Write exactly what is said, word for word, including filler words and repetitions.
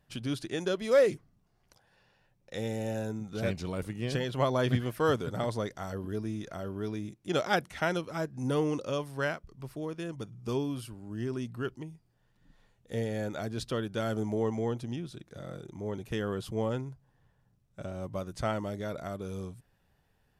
introduced to N W A. And that changed your life again? Changed my life even further. And I was like, I really, I really, you know, I'd kind of, I'd known of rap before then, but those really gripped me. And I just started diving more and more into music, uh, more into K R S One. Uh, by the time I got out of